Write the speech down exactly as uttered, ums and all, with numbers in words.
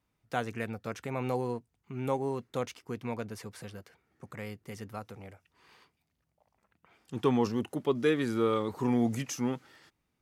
тази гледна точка. Има много, много точки, които могат да се обсъждат покрай тези два турнира. И то може би от Купа Дейвис, да, хронологично